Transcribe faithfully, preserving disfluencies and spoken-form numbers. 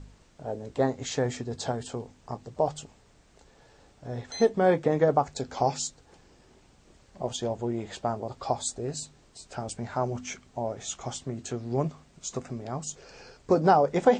And again, it shows you the total at the bottom. Uh, if hit mode again, go back to cost. Obviously, I've already explained what a cost is. It tells me how much oh, it's cost me to run stuff in my house. But now, if I